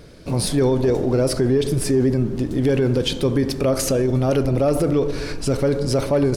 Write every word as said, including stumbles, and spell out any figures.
Svi ovdje u gradskoj vijećnici i, vidim, i vjerujem da će to biti praksa i u narednom razdoblju. Zahvaljujem